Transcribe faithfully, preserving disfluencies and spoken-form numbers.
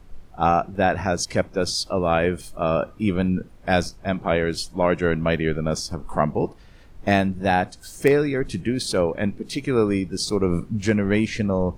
uh, that has kept us alive uh, even as empires larger and mightier than us have crumbled. And that failure to do so, and particularly the sort of generational